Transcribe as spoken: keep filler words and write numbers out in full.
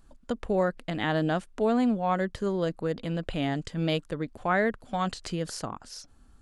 the pork and add enough boiling water to the liquid in the pan to make the required quantity of sauce.